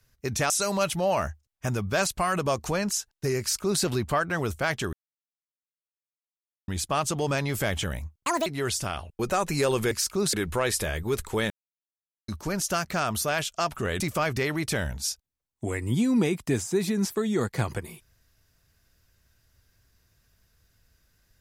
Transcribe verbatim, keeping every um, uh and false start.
It tells so much more. And the best part about Quince, they exclusively partner with Factory Responsible Manufacturing. Elevate your style without the Elevate exclusive price tag with Quince. Quince.com slash upgrade fifty-five day returns. When you make decisions for your company,